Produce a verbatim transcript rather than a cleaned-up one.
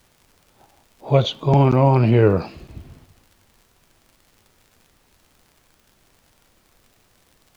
What's going on here?